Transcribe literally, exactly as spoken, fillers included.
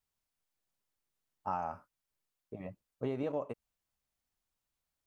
Ah, qué bien. Oye, Diego,